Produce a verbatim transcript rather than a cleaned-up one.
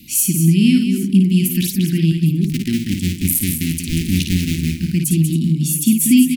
Сиднею, инвестор с многолетним опытом, один из создателей Международной академии инвестиций,